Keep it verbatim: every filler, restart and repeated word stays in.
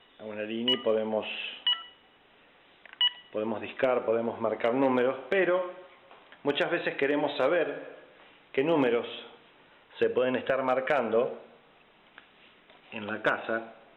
a una línea y podemos podemos discar, podemos marcar números, pero muchas veces queremos saber qué números se pueden estar marcando en la casa